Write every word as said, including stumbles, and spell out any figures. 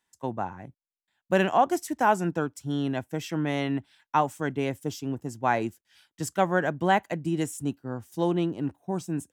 go by. But in August two thousand thirteen, a fisherman out for a day of fishing with his wife discovered a black Adidas sneaker floating in Corson's